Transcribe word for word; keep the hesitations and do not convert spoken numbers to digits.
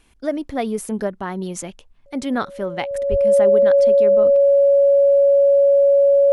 Let me play you some goodbye music, and do not feel vexed because I would not take your book.